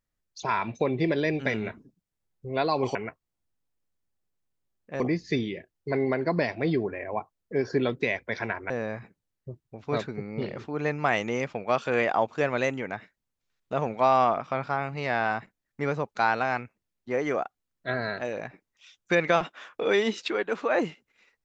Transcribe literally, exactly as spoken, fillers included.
สามคนที่มันเล่นเป็นอ่ะแล้วเราเป็นคนอ่ะคนที่สี่อ่ะมันมันก็แบกไม่อยู่แล้วอ่ะเออคือเราแจกไปขนาดนั้นเออผมพูดถึงพูดเล่นใหม่นี่ผมก็เคยเอาเพื่อนมาเล่นอยู่นะแล้วผมก็ค่อนข้างที่จะมีประสบการณ์แล้วกันเยอะอยู่อ่ะเออเพื่อนก็เฮ้ยช่วยด้วย